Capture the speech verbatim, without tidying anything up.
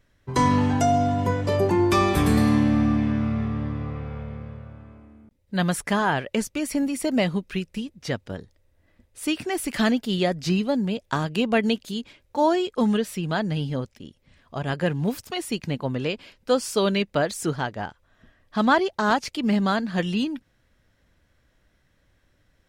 नमस्कार, एसबीएस हिंदी से मैं हूँ प्रीति जब्बल। सीखने सिखाने की या जीवन में आगे बढ़ने की कोई उम्र सीमा नहीं होती और अगर मुफ्त में सीखने को मिले तो सोने पर सुहागा। हमारी आज की मेहमान हरलीन